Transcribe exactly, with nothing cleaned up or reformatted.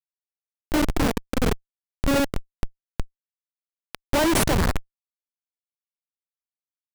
One step.